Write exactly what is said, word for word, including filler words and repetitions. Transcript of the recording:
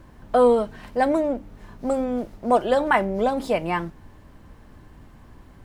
เออแล้วมึงมึงบทเรื่องใหม่มึงเริ่มเขียนยัง